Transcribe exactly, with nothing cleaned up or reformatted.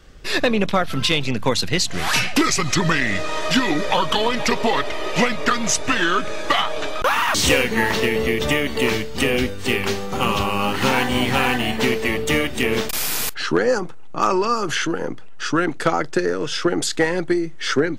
I mean, apart from changing the course of history. Listen to me! You are going to put Lincoln's beard back! Sugar do do do do do do. Aw, honey, honey, do do do do. Shrimp? I love shrimp. Shrimp cocktail, shrimp scampi, shrimp